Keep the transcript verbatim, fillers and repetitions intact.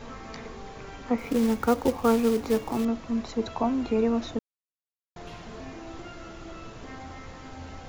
афина как ухаживать за комнатным цветком дерево судьбы